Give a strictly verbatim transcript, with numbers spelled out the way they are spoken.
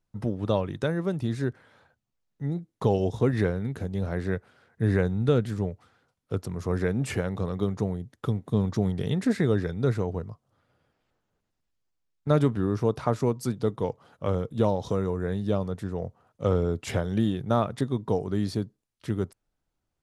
不无道理。但是问题是，你狗和人肯定还是人的这种，呃，怎么说，人权可能更重一更更重一点，因为这是一个人的社会嘛。那就比如说，他说自己的狗，呃，要和有人一样的这种呃权利，那这个狗的一些这个